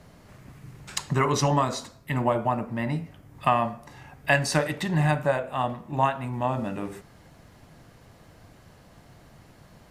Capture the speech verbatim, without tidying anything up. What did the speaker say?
that it was almost, in a way, one of many. Um, and so it didn't have that um, lightning moment of